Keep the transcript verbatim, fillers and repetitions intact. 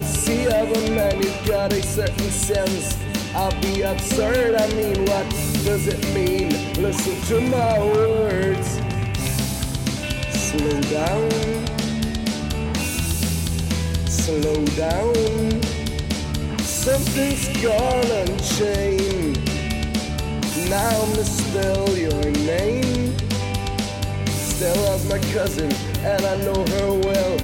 See other men, you've got a certain sense of the absurd. I mean, what does it mean? Listen to my words. Slow down. Slow down. Something's gonna change. Now misspell your name. Stella's my cousin, and I know her well.